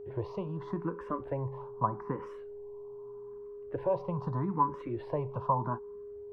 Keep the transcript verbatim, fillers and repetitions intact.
received should look something like this. The first thing to do once you've saved the folder